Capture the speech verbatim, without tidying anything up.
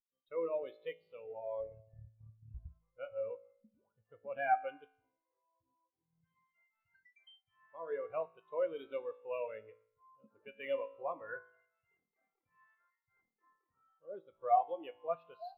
Toad always takes so long. Uh-oh. What happened? Mario, help, the toilet is overflowing. That's a good thing I'm a plumber. Well, there's the problem. You flushed a